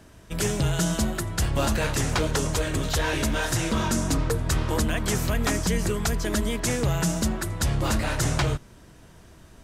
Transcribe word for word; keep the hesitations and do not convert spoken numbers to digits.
Wakati mtoto kwenu chai maziwa, unajifanya chizi umechanganyikiwa. Wakati mtoto